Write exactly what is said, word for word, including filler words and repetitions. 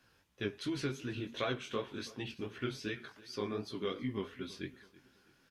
Der zusätzliche Treibstoff ist nicht nur flüssig, sondern sogar überflüssig.